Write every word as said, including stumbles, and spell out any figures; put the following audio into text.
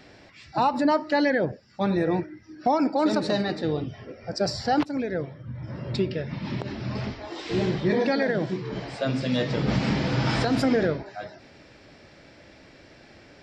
आप जनाब क्या ले रहे हो? फ़ोन ले रहा हूँ। फ़ोन कौन सा? Samsung H one. अच्छा सैमसंग ले रहे हो, ठीक है। तुम क्या ले रहे हो? Samsung H one. सैमसंग ले रहे हो।